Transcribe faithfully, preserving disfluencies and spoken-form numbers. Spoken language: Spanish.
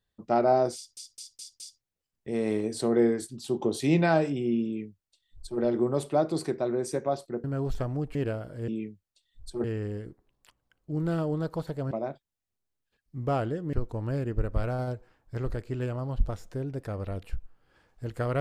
contaras eh, sobre su cocina y sobre algunos platos que tal vez sepas Me gusta mucho, mira, eh, preparar y sobre eh, una, una cosa que me preparar. vale, mucho comer y preparar es lo que aquí le llamamos pastel de cabracho. El cabracho